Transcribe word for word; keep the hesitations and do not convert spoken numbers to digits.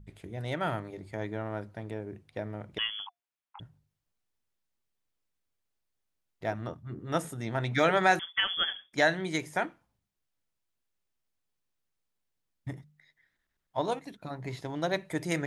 gerekiyor. Yani yememem gerekiyor. Görmemezlikten gel gelme gel- yani na- nasıl diyeyim? Hani görmemez gelmeyeceksem olabilir kanka işte. Bunlar hep kötü yemek.